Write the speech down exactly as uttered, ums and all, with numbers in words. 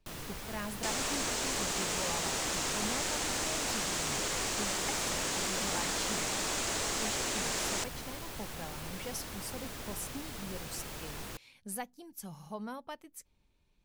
která zdravotníkům vyvolala homeopatické řízení léčení. Užití sopečného popela může způsobit kostní výrůstky, zatímco homeopatické